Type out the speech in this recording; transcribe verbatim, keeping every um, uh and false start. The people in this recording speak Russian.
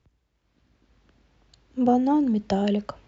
банан металлик